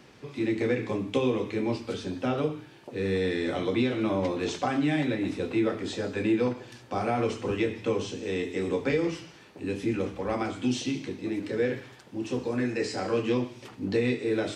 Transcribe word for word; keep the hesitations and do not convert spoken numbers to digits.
Tiene que ver con todo lo que hemos presentado eh, al Gobierno de España en la iniciativa que se ha tenido para los proyectos eh, europeos, es decir, los programas D U S I, que tienen que ver mucho con el desarrollo de eh, las